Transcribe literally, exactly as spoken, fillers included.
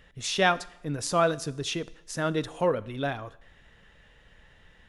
His shout in the silence of the ship sounded horribly loud.